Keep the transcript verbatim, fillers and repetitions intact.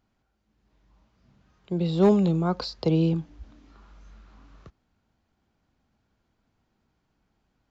безумный макс три